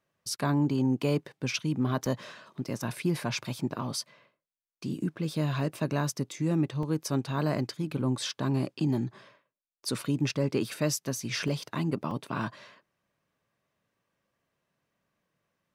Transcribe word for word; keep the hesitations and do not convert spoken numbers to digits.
Gang, den Gabe beschrieben hatte, und er sah vielversprechend aus. Die übliche halbverglaste Tür mit horizontaler Entriegelungsstange innen. Zufrieden stellte ich fest, dass sie schlecht eingebaut war.